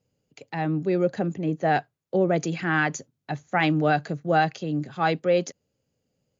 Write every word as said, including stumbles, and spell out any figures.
um, we were a company that already had a framework of working hybrid.